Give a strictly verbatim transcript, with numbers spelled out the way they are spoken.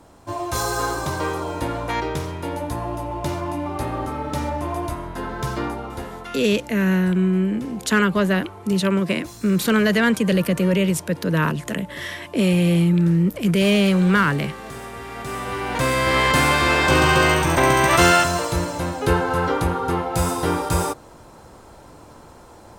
E ehm, c'è una cosa, diciamo che mh, sono andate avanti delle categorie rispetto ad altre, e, ed è un male.